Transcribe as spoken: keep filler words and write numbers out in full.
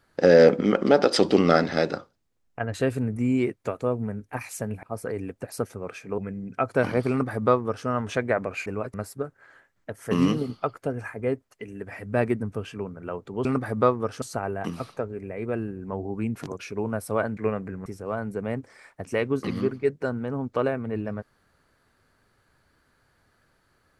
آه، م- ماذا تظن عن هذا؟ انا شايف ان دي تعتبر من احسن الحص... اللي بتحصل في برشلونه، من اكتر الحاجات اللي انا بحبها في برشلونه. انا مشجع برشلونه دلوقتي مناسبه، فدي مم. من اكتر الحاجات اللي بحبها جدا في برشلونه. لو تبص انا بحبها في برشلونه بص على مم. اكتر اللعيبه الموهوبين في برشلونه، سواء برشلونه بالمناسبة سواء زمان، هتلاقي جزء كبير مم. جدا منهم طالع من اللمسيه